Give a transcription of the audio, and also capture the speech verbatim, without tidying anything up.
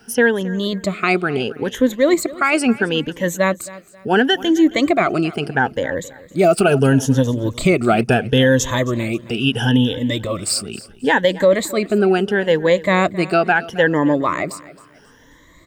necessarily need to hibernate, which was really surprising for me because that's one of the things you think about when you think about bears. Yeah, that's what I learned since I was a little kid, right? That bears hibernate, they eat honey, and they go to sleep. Yeah, they go to sleep in the winter, they wake up, they go back to their normal lives.